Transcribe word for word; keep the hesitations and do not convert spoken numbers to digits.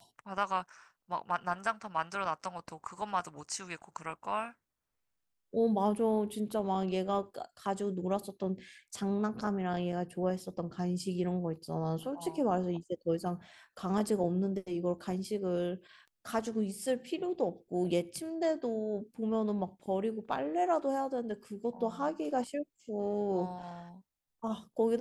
가다가 막 마- 난장판 만들어 놨던 것도 그것마저 못 치우겠고 그럴걸? 어, 맞아. 진짜 막 얘가 가- 가지고 놀았었던 장난감이랑 얘가 좋아했었던 간식 이런 거 있잖아. 솔직히 어, 말해서 이제 더 이상 강아지가 없는데 이걸 간식을 가지고 있을 필요도 없고 얘 침대도 보면은 막 버리고 빨래라도 해야 되는데 그것도 어, 하기가 싫고 어. 아,